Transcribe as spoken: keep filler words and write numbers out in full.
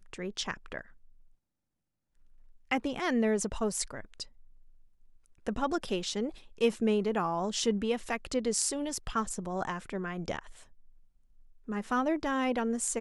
introductory chapter. At the end, there is a postscript. The publication, if made at all, should be effected as soon as possible after my death. My father died on the